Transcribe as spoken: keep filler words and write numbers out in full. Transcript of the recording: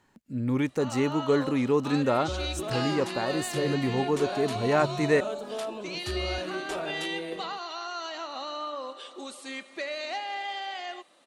ನುರಿತ ಜೇಬುಗಳ್ರು ಇರೋದ್ರಿಂದ ಸ್ಥಳೀಯ ಪ್ಯಾರಿಸ್ ರೈಲಲ್ಲಿ ಹೋಗೋದಕ್ಕೆ ಭಯ ಆಗ್ತಿದೆ.